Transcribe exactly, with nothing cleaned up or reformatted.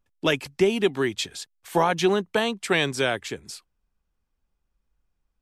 like data breaches, fraudulent bank transactions.